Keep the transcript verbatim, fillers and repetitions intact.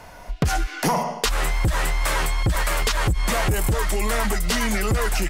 Got that purple Lamborghini lurking.